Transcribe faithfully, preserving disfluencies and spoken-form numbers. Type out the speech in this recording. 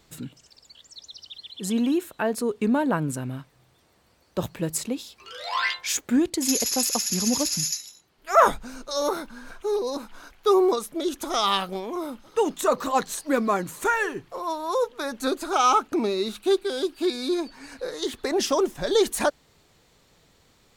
Sie lief also immer langsamer. Doch plötzlich spürte sie etwas auf ihrem Rücken. Oh, oh, oh, du musst mich tragen. Du zerkratzt mir mein Fell. Oh, bitte trag mich, Kikiki. Ich bin schon völlig zer...